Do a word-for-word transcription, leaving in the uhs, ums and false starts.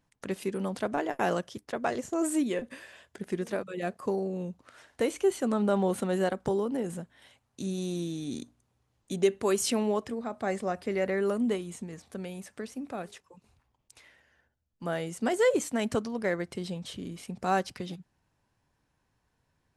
Prefiro não trabalhar. Ela que trabalhe sozinha. Prefiro trabalhar com. Até esqueci o nome da moça, mas era polonesa. E, e depois tinha um outro rapaz lá que ele era irlandês mesmo, também super simpático. Mas, mas é isso, né? Em todo lugar vai ter gente simpática, gente.